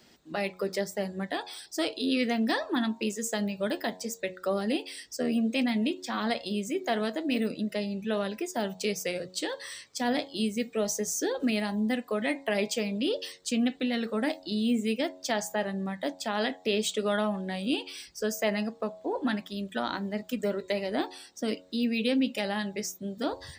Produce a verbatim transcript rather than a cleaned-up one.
బయటకు వచ్చేస్తాయి అన్నమాట. సో ఈ విధంగా మనం పీసెస్ అన్నీ కూడా కట్ చేసి పెట్టుకోవాలి. సో ఇంతేనండి, చాలా ఈజీ. తర్వాత మీరు ఇంకా ఇంట్లో వాళ్ళకి సర్వ్ చేసేయచ్చు. చాలా ఈజీ ప్రాసెస్. మీరు అందరు కూడా ట్రై చేయండి. చిన్నపిల్లలు కూడా ఈజీగా చేస్తారనమాట. చాలా టేస్ట్ కూడా ఉన్నాయి. సో శనగపప్పు మనకి ఇంట్లో అందరికీ దొరుకుతాయి కదా. సో ఈ వీడియో మీకు ఎలా అనిపిస్తుందో